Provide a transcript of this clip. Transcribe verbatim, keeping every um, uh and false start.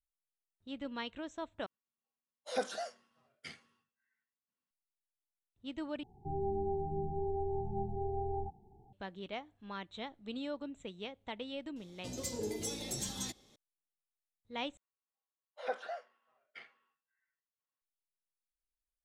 இது மைக்ரோசாஃப்ட் இது ஒரு பகிர மாற்ற விநியோகம் செய்ய தடையேதும் இல்லை